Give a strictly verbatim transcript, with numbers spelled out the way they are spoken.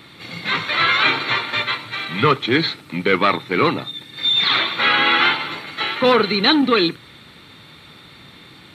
Noches de Barcelona. Coordinando el